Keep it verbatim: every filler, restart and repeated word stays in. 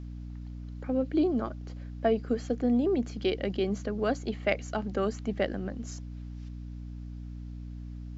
Probably not, but it could certainly mitigate against the worst effects of those developments.